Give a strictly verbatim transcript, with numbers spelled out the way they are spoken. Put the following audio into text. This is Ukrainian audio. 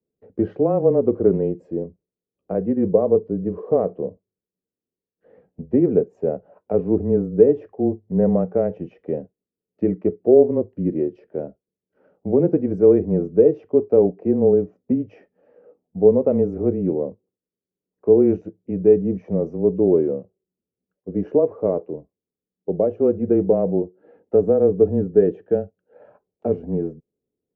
Пішла вона до криниці, а дід і баба тоді в хату. Дивляться, аж у гніздечку нема качечки, тільки повно пір'ячка. Вони тоді взяли гніздечко та укинули в піч, бо воно там і згоріло. Коли ж іде дівчина з водою, війшла в хату, побачила діда й бабу, та зараз до гніздечка, аж гніздечко